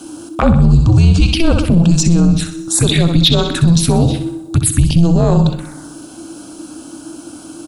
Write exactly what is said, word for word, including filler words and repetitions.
"I really believe he can't hold his hands," said Happy Jack to himself, but speaking aloud.